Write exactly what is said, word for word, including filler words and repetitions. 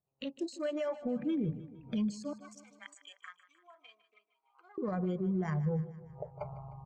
Esto suele ocurrir en zonas en las que antiguamente pudo haber un lago.